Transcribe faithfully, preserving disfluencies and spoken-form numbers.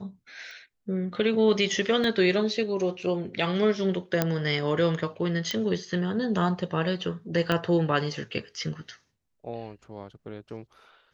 음, 그리고 네 주변에도 이런 식으로 좀 약물 중독 때문에 어려움 겪고 있는 친구 있으면은 나한테 말해줘. 내가 도움 많이 줄게, 그 친구도. 어, 좋아. 저 그래 좀